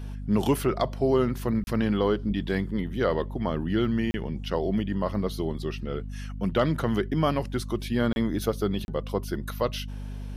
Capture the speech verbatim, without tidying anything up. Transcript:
einen Rüffel abholen von, von den Leuten, die denken, ja, aber guck mal, Realme und Xiaomi, die machen das so und so schnell. Und dann können wir immer noch diskutieren, irgendwie ist das dann nicht, aber trotzdem Quatsch.